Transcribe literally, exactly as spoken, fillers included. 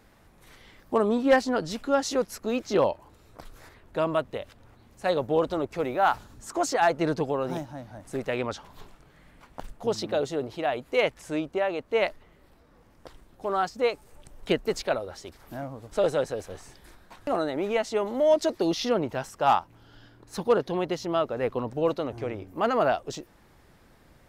この右足の軸足をつく位置を頑張って最後ボールとの距離が少し空いているところについてあげましょう。腰から後ろに開いてついてあげて、この足で蹴って力を出していく。なるほど。そうですそうですそうですそうです。このね、右足をもうちょっと後ろに出すか、そこで止めてしまうかで、このボールとの距離、うん、まだまだ